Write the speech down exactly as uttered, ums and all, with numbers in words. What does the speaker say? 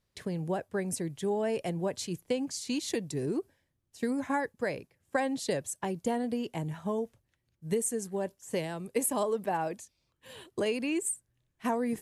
between what brings her joy and what she thinks she should do through heartbreak, friendships, identity, and hope. This is what Sam is all about. Ladies, how are you